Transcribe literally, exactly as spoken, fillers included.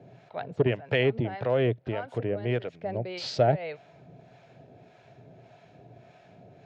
kuriem pētījumu projektiem, kuriem ir nu, sek